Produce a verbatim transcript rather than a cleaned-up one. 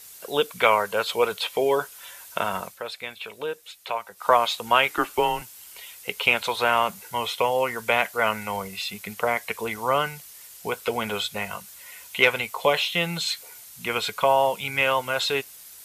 lip guard. That's what it's for. Uh, press against your lips, talk across the microphone. It cancels out most all your background noise. You can practically run with the windows down. If you have any questions, give us a call, email, message.